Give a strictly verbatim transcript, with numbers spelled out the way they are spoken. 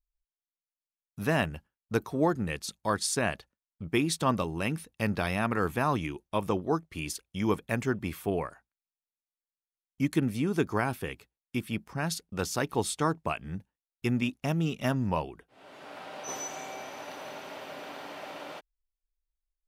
Then, the coordinates are set based on the length and diameter value of the workpiece you have entered before. You can view the graphic if you press the Cycle Start button in the M E M mode.